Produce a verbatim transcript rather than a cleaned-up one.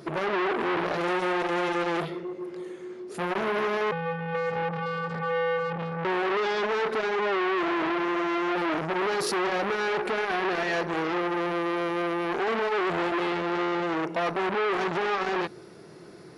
وما كان يدعو إليه من قبل وجعل